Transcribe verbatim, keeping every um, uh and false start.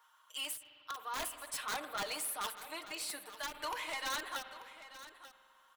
ਇਸ ਆਵਾਜ਼ ਪਛਾਣ ਵਾਲੇ ਸਾਫਟਵੇਅਰ ਦੀ ਸ਼ੁੱਧਤਾ ਤੋਂ ਹੈਰਾਨ ਹਾਂ।